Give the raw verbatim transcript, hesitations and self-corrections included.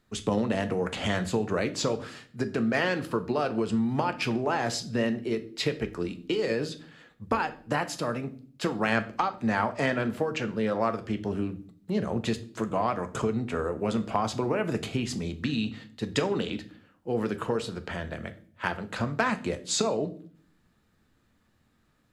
postponed and or canceled, right? So the demand for blood was much less than it typically is, but that's starting to ramp up now. And unfortunately, a lot of the people who, you know, just forgot or couldn't, or it wasn't possible, or whatever the case may be, to donate over the course of the pandemic haven't come back yet. So